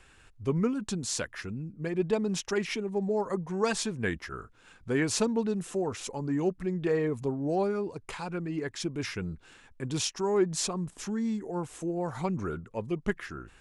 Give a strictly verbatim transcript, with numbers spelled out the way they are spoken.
The militant section made a demonstration of a more aggressive nature. They assembled in force on the opening day of the Royal Academy exhibition and destroyed some three or four hundred of the pictures.